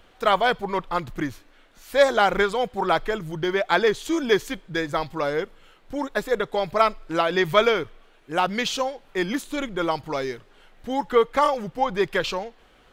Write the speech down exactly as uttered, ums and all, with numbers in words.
travaillent pour notre entreprise. C'est la raison pour laquelle vous devez aller sur le site des employeurs pour essayer de comprendre la, les valeurs, la mission et l'historique de l'employeur. Pour que quand on vous pose des questions,